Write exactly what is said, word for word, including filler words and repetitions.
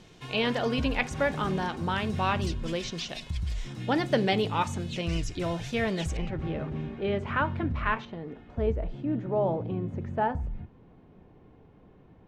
and a leading expert on the mind-body relationship. One of the many awesome things you'll hear in this interview is how compassion plays a huge role in success